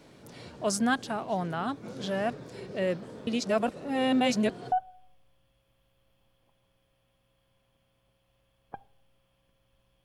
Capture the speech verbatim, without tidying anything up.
Oznacza ona, że